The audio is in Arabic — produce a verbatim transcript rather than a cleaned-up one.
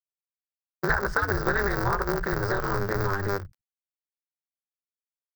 لأ، بس أنا بالنسبة لي نيمار ممكن يبقى زي رونالدينيو عادي.